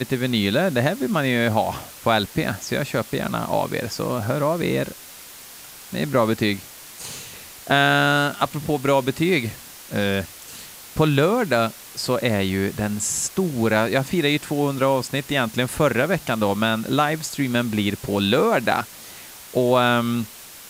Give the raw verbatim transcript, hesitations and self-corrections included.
Lite vinyler, det här vill man ju ha på L P, så jag köper gärna av er, så hör av er. Det är bra betyg. Uh, apropå bra betyg, uh, på lördag så är ju den stora, jag firar ju tvåhundra avsnitt egentligen förra veckan då, men livestreamen blir på lördag. Och um,